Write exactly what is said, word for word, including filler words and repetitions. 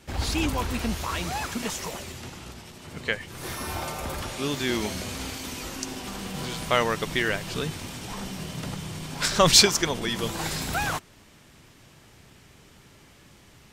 See what we can find to destroy. Okay. We'll do... There's a firework up here, actually. I'm just gonna leave them.